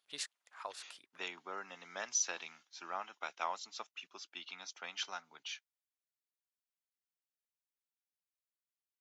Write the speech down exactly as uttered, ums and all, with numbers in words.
He's housekeeper. They were in an immense setting, surrounded by thousands of people speaking a strange language.